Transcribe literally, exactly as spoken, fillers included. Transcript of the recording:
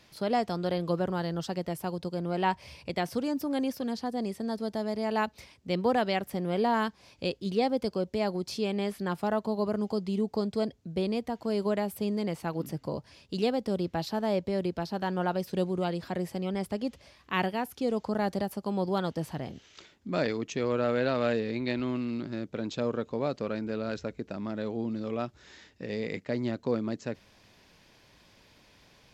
zuela eta ondoren gobernuaren osaketa ezagutu genuela, eta zuri entzun genizun esaten izendatu eta berehala denbora behartzen nuela, e, hilabeteko epea gutxienez Nafarroako gobernuko diru kontuen benetako egora zein den ezagutzeko. Hilabete hori pasada, epe hori pasada, nolabait zure buruari jarri zenion, ez dakit argazki orokorra ateratzeko moduan ote zaren. Bai, gutxi gora bera, bai, egin genuen e, prentsaurreko bat, orain dela ez dakit hamar egun edola, e, ekainako emaitzak